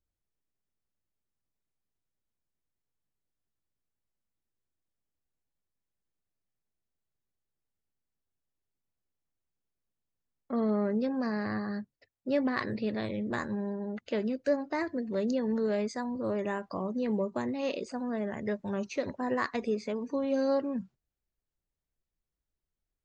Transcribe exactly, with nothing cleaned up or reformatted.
Ờ, nhưng mà như bạn thì lại bạn kiểu như tương tác được với nhiều người xong rồi là có nhiều mối quan hệ xong rồi lại được nói chuyện qua lại thì sẽ vui hơn.